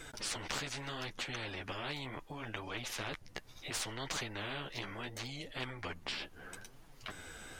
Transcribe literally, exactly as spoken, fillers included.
Son président actuel est Brahim Ould Weissat et son entraîneur est Mody Mbodj.